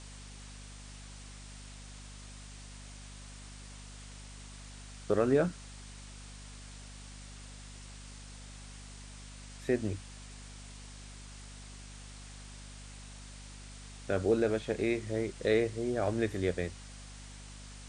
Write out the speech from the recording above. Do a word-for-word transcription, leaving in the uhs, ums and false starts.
استراليا. سيدني. طب قول لي يا باشا، ايه هي ايه هي عملة اليابان؟